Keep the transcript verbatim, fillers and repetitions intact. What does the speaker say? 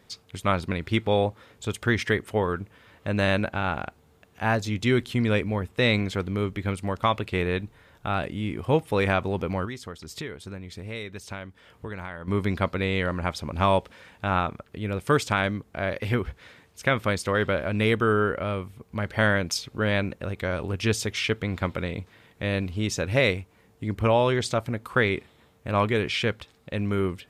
there's not as many people, so it's pretty straightforward. And then uh, as you do accumulate more things, or the move becomes more complicated, uh, you hopefully have a little bit more resources too. So then you say, hey, this time we're going to hire a moving company, or I'm going to have someone help. Um, you know, the first time, uh, it, it's kind of a funny story, but a neighbor of my parents ran like a logistics shipping company, and he said, hey, you can put all your stuff in a crate and I'll get it shipped and moved